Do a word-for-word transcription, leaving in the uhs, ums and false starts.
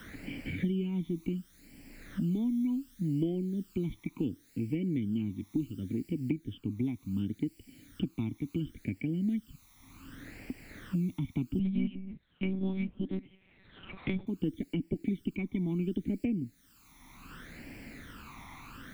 χρειάζεται μόνο, μόνο πλαστικό. Δεν με νοιάζει πού θα τα βρείτε, μπείτε στο black market και πάρτε πλαστικά καλαμάκια. Αυτά που είναι, εγώ έχω τέτοια, έχω τέτοια αποκλειστικά και μόνο για το φραπέ μου.